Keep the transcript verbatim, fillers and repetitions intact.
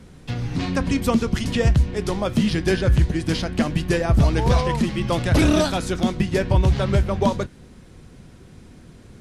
T'as plus besoin de briquet. Et dans ma vie j'ai déjà vu plus de chats qu'un bidet. Avant les flashs j'écrivis dans qu'un trace sur un billet pendant que la meuf vient boire.